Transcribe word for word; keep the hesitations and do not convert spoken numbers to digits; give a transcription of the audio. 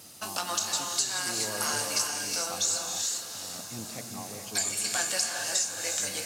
Vamos a escuchar a distintos participantes hablar sobre proyectos.